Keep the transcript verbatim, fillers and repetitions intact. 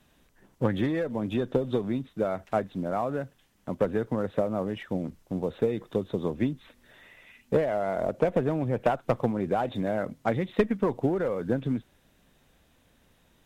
Bom dia, bom dia a todos os ouvintes da Rádio Esmeralda. É um prazer conversar novamente com, com você e com todos os seus ouvintes. É, até fazer um retrato para a comunidade, né? A gente sempre procura, dentro do